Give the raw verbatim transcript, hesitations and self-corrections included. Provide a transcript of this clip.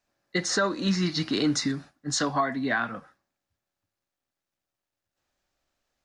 It's so easy to get into and so hard to get out of.